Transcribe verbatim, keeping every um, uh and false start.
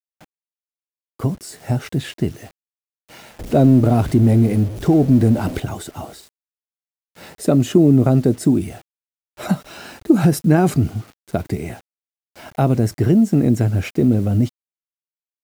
Kurz herrschte Stille. Dann brach die Menge in tobenden Applaus aus. Samschun rannte zu ihr. »Du hast Nerven«, sagte er. Aber das Grinsen in seiner Stimme war nicht